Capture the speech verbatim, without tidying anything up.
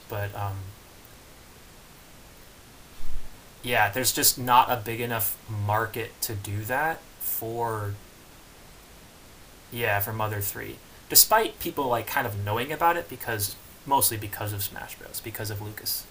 But um, yeah, there's just not a big enough market to do that for, yeah, for Mother three. Despite people like kind of knowing about it because, mostly because of Smash Bros, because of Lucas.